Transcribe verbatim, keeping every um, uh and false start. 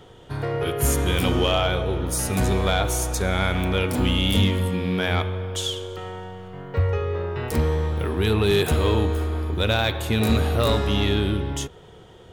It's been a while since the last time that we've met. I really hope that I can help you